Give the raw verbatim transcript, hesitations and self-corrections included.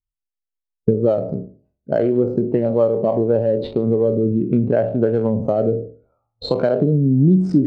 Exato. Aí você tem agora o Pablo Verrete, que é um jogador de, entre aspas, idade avançada. Só que o cara tem um mix